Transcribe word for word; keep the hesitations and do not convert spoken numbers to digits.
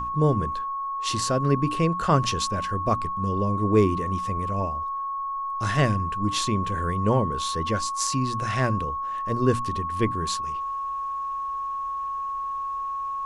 moment, she suddenly became conscious that her bucket no longer weighed anything at all. A hand, which seemed to her enormous, had just seized the handle and lifted it vigorously.